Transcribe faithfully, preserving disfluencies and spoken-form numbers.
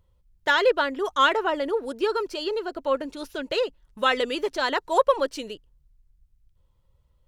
తాలిబాన్లు ఆడవాళ్ళను ఉద్యోగం చెయ్యనివ్వకపోవటం చూస్తుంటే వాళ్ళ మీద చాలా కోపం వచ్చింది.